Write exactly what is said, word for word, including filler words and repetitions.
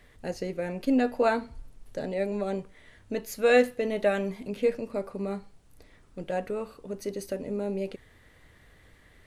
Also ich war im Kinderchor, dann irgendwann mit zwölf bin ich dann in den Kirchenchor gekommen und dadurch hat sich das dann immer mehr ge-